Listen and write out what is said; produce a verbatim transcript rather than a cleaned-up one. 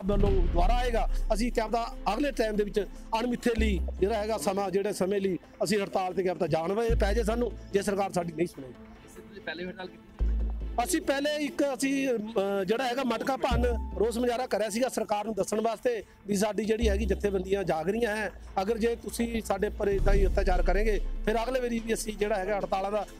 ਦੁਬਾਰਾ ਆਏਗਾ ਅਸੀਂ ਕਿਆ ਪਤਾ ਅਗਲੇ ਟਾਈਮ ਦੇ ਵਿੱਚ ਅਣਮਿੱਥੇ ਲਈ ਜਿਹੜਾ ਹੈਗਾ ਸਮਾਂ ਜਿਹੜੇ ਸਮੇਂ ਲਈ ਅਸੀਂ ਹੜਤਾਲ ਤੇ ਕਿਆ ਪਤਾ ਜਾਣ ਵੇ ਪੈ ਜੇ ਸਾਨੂੰ ਜੇ ਸਰਕਾਰ ਸਾਡੀ ਨਹੀਂ ਸੁਣੇਗੀ। ਪਹਿਲੇ ਹੜਤਾਲ ਕੀਤੀ ਅਸੀਂ ਪਹਿਲੇ ਇੱਕ ਅਸੀਂ ਜਿਹੜਾ ਹੈਗਾ ਮਟਕਾ ਭੰਨ ਰੋਸ ਮੁਜ਼ਾਹਰਾ ਕਰਿਆ ਸੀਗਾ ਸਰਕਾਰ ਨੂੰ ਦੱਸਣ ਵਾਸਤੇ ਵੀ ਸਾਡੀ ਜਿਹੜੀ ਹੈਗੀ ਜਥੇਬੰਦੀਆਂ ਜਾਗ ਰਹੀਆਂ ਹੈ, ਅਗਰ ਜੇ ਤੁਸੀਂ ਸਾਡੇ ਪਰ ਇਦਾਂ ਹੀ ਅਤਿਆਚਾਰ ਕਰੇਗੇ ਫਿਰ ਅਗਲੇ ਵਾਰੀ ਵੀ ਅਸੀਂ ਜਿਹੜਾ ਹੈਗਾ ਹੜਤਾਲਾਂ ਦਾ